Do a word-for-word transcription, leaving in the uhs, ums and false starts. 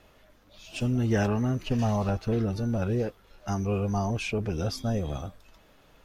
چون نگرانند که مهارتهای لازم برای امرار معاش را به دست نیاورند.